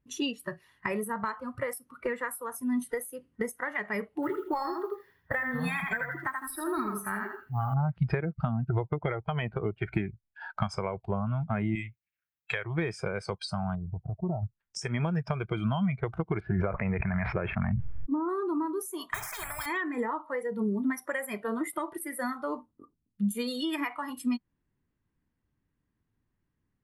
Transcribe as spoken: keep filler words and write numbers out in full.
frentista. Aí eles abatem o preço porque eu já sou assinante desse, desse projeto. Aí, por enquanto, pra mim é, é o que tá funcionando, sabe? Ah, que interessante. Eu vou procurar eu também. Eu tive que cancelar o plano, aí quero ver essa, essa opção aí. Vou procurar. Você me manda então depois o nome que eu procuro, se eles atendem aqui na minha cidade também. Mando, mando sim. Assim, não é a melhor coisa do mundo, mas, por exemplo, eu não estou precisando de ir recorrentemente